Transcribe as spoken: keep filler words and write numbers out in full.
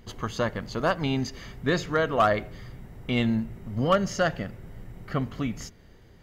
per second. So that means this red light in one second completes